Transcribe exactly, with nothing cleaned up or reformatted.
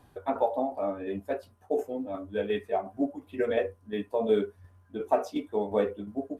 importante, hein, une fatigue profonde. Hein. Vous allez faire beaucoup de kilomètres, les temps de, de pratique vont être beaucoup